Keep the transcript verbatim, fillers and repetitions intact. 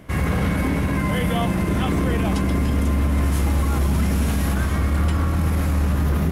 There you go. Now straight up.